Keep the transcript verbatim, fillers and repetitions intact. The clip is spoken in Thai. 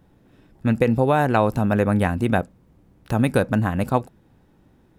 มันเป็นเพราะว่าเราทำอะไรบางอย่างที่แบบทำให้เกิดปัญหาในครอบ